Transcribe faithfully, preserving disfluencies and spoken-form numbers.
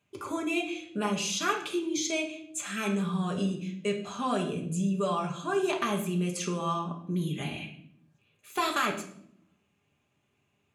کنه و شب که میشه تنهایی به پای دیوارهای عظیم تروآ میره. فقط